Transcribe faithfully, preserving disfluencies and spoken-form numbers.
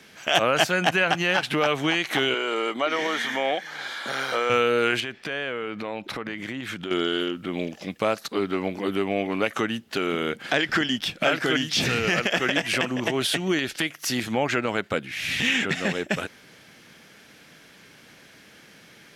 Alors, la semaine dernière, je dois avouer que malheureusement, euh, j'étais euh, entre les griffes de, de mon compatre, de mon, de mon acolyte euh, alcoolique, alcoolique, euh, alcoolique Jean-Loup Grossou, et effectivement, je n'aurais pas dû. Je n'aurais pas.